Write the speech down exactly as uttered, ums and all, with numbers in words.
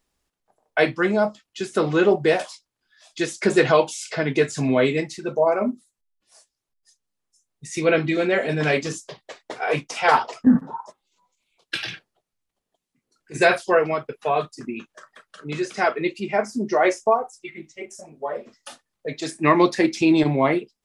I bring up just a little bit, just because it helps kind of get some white into the bottom. You see what I'm doing there? And then I just, I tap. Because that's where I want the fog to be. And you just tap. And if you have some dry spots, you can take some white, like just normal titanium white,